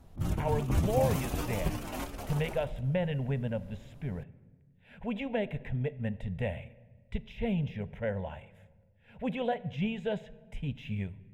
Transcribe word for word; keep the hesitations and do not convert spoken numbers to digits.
our glorious dead, to make us men and women of the Spirit. Would you make a commitment today to change your prayer life? Would you let Jesus teach you?